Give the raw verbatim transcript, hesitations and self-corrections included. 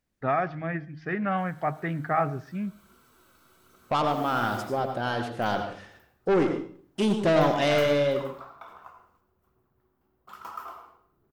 Tarde, mas não sei não, empatei em casa assim. Fala, Márcio, boa tarde, cara. Oi, então, é...